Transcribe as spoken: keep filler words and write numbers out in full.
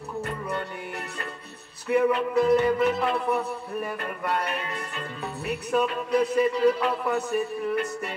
Cool runnings. Square up the level of a level vibes. Mix up the settle of a settle state.